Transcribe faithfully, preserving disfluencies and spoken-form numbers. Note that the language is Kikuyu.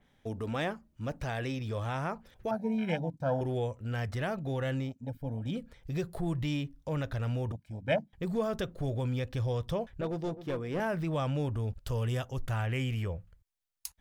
Maũndũ maya matarĩirio haha wagĩrĩire gũtaũrwo na njĩra ngũrani nĩ bũrũri, gĩkundi ona kana mũndũ kĩũmbe nĩguo ahote kuogomia kĩhoto na gũthũkia wĩyathi wa mũndũ ta ũrĩa ũtarĩirio.